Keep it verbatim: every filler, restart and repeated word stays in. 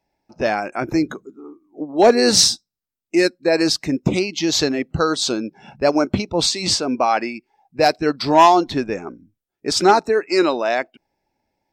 that. I think, what is it that is contagious in a person that when people see somebody, that they're drawn to them? It's not their intellect.